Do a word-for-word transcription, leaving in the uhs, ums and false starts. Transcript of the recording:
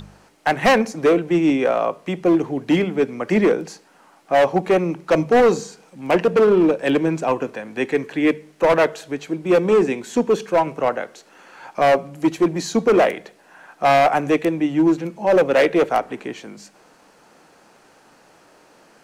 And hence there will be uh, people who deal with materials uh, who can compose multiple elements out of them. They can create products which will be amazing, super strong products, uh, which will be super light, uh, and they can be used in all a variety of applications.